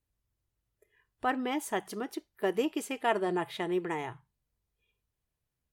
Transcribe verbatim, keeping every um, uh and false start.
पर मैं सचमुच कदे किसी घर का नक्शा नहीं बनाया।